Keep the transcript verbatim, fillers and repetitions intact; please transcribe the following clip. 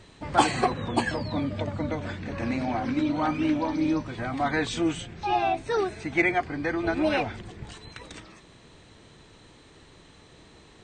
Tenía un amigo, amigo, amigo que se llama Jesús. Jesús. Si quieren aprender una nueva.